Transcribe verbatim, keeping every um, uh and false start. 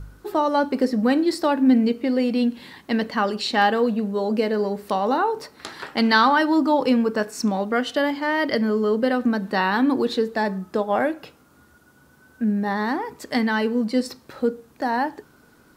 Fallout, because when you start manipulating a metallic shadow, you will get a little fallout. And now I will go in with that small brush that I had and a little bit of Madame, which is that dark matte, and I will just put that